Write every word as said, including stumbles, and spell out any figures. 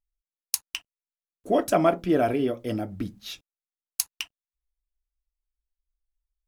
Kuota mar piero ariyo en abich.